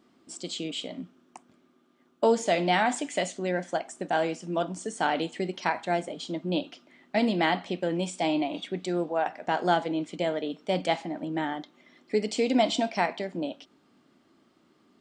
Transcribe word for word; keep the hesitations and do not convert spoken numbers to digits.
institution. Also, Nowra successfully reflects the values of modern society through the characterisation of Nick. Only mad people in this day and age would do a work about love and infidelity. They're definitely mad. Through the two-dimensional character of Nick,